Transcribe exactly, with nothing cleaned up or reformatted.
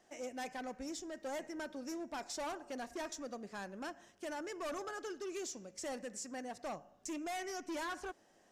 Να ικανοποιήσουμε το αίτημα του Δήμου Παξών και να φτιάξουμε το μηχάνημα και να μην μπορούμε να το λειτουργήσουμε. Ξέρετε τι σημαίνει αυτό? Σημαίνει ότι οι άνθρωποι